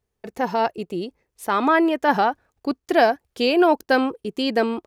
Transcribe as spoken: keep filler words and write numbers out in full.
अर्थः इति सामान्यतः कुत्र केनोक्तम् इतीदम्